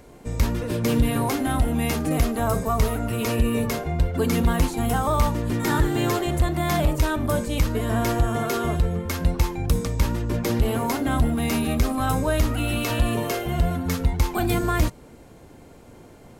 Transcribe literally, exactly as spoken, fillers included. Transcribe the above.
Nimeona umetenda kwa wengi kwenye maisha yao, nami unitendee jambo jipya. Nimeona umeinua wengi kwenye maisha